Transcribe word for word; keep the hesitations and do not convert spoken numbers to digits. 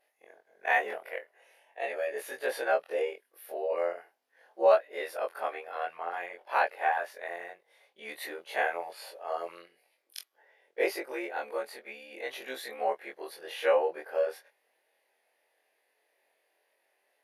You know, nah, you don't care. Anyway, this is just an update for what is upcoming on my podcast and YouTube channels. Um, basically, I'm going to be introducing more people to the show because